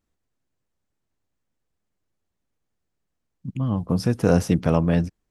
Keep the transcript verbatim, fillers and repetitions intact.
Não, com certeza, assim, pelo menos.